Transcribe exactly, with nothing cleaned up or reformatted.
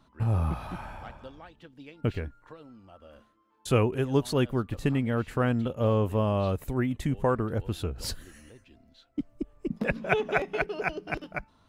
Like the light of the ancient okay. crone mother. So it looks like we're continuing our trend of uh, three two-parter episodes.